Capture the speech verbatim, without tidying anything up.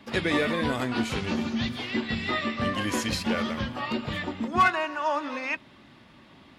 E beyler en hangi şöyle İngiliz işlerden. One and only